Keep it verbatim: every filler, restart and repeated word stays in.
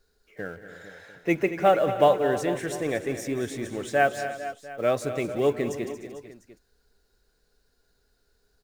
Here. I think the cut of Butler is interesting. I think Steelers sees more snaps, but I also think Wilkins gets